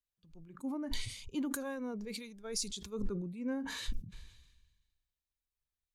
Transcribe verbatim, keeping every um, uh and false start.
публикуване и до края на две хиляди двадесет и четвърта година